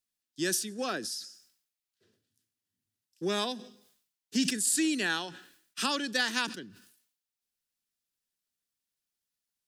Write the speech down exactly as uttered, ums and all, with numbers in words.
Yes, he was. Well, he can see now. How did that happen?